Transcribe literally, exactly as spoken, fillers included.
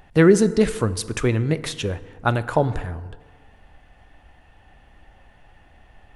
There is a difference between a mixture and a compound.